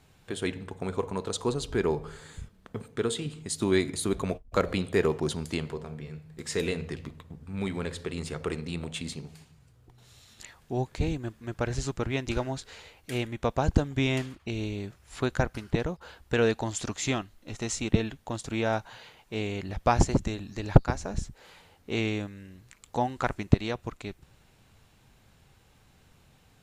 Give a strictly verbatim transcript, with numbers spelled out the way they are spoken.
empezó a ir un poco mejor con otras cosas, pero, pero sí, estuve, estuve como carpintero pues un tiempo también. Excelente, muy buena experiencia, aprendí muchísimo. Ok, me, me parece súper bien. Digamos, eh, mi papá también eh, fue carpintero, pero de construcción. Es decir, él construía eh, las bases de, de las casas em, con carpintería porque